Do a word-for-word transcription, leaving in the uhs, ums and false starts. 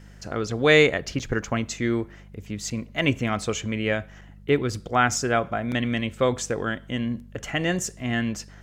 I was away at Teach Better twenty-two. If you've seen anything on social media, it was blasted out by many, many folks that were in attendance, and